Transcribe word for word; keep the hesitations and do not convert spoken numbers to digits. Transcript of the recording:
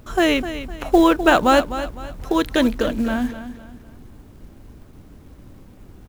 เคยพูดแบบว่าพูดเกินๆนะ